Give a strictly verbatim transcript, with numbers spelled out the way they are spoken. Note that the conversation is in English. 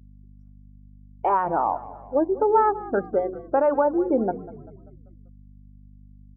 Adolf wasn't the last person, but I wasn't in the